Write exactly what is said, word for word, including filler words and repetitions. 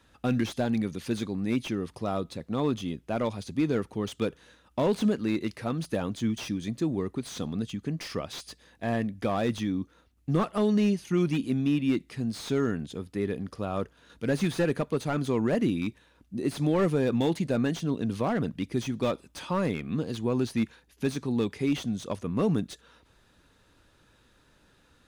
understanding of the physical nature of cloud technology. That all has to be there, of course, but ultimately it comes down to choosing to work with someone that you can trust and guide you not only through the immediate concerns of data in cloud, but as you've said a couple of times already, it's more of a multi-dimensional environment because you've got time as well as the physical locations of the moment.